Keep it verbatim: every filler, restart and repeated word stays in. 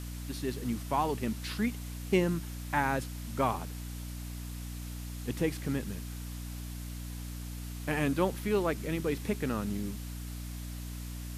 this is, and you followed him, treat him as God. It takes commitment. And don't feel like anybody's picking on you